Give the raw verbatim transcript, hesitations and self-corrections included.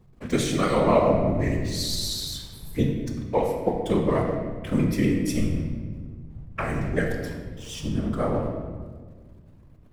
Additional allowed is fifth of October twenty eighteen. I left Shinagawa.